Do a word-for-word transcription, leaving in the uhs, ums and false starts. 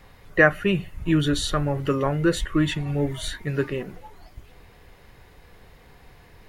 Taffy uses some of the longest reaching moves in the game.